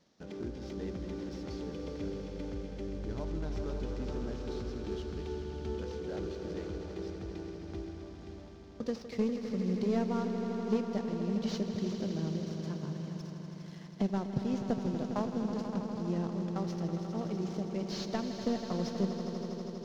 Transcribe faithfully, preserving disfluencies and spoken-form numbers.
erfülltes Leben in Christus finden können. Wir hoffen, dass Gott durch diese Message zu dir spricht und dass du dadurch gesegnet bist. Herodes König von Judäa war, lebte ein jüdischer Priester namens Zacharias. Er war Priester von der Ordnung des Abia und auch seine Frau Elisabeth stammte aus dem